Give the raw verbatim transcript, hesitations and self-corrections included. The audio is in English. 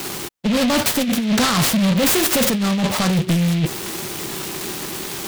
Hey, let's get some golf. You know, this is just a normal party thing.